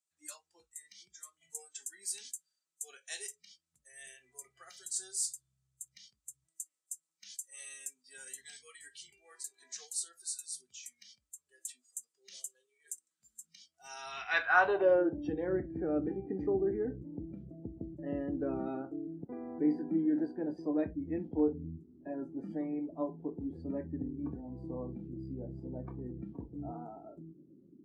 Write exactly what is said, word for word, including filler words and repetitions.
the output in eDrum, you go into Reason, go to Edit, and go to Preferences, and uh, you're going to go to your keyboards and control surfaces, which you get to from the pull-down menu here. Uh, I've added a generic uh, MIDI controller here, and uh, basically you're just going to select the input as the same output you selected in eDrum. So as you can see, I selected uh,